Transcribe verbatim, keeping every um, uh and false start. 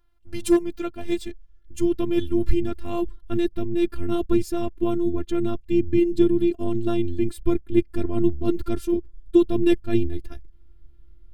બીજો મિત્ર કહે છે, જો તમે લોભી ન થાવ અને તમને ઘણા પૈસા આપવાનું વચન આપતી બિનજરૂરી ઓનલાઈન લિંક્સ પર ક્લિક કરવાનું બંધ કરશો તો તમને કંઈ નહીં થાય.